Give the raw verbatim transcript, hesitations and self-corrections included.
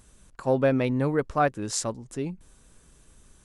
Colbert made no reply to this subtlety.